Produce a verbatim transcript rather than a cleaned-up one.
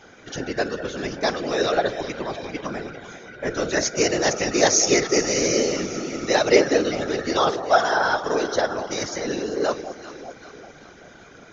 ochenta y tantos pesos mexicanos, nueve dólares, poquito más, poquito menos. Entonces tienen hasta el día siete de, de abril del dos mil veintidós para aprovechar lo que es el, la,